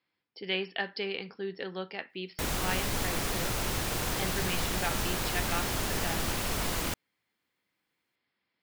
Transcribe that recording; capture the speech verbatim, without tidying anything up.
Today's update includes a look at beef supply and prices, information about beef checkoffs at the desk,